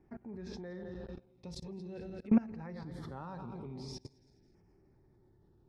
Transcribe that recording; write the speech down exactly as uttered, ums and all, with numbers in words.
merken wir schnell, dass unsere immer gleichen Fragen uns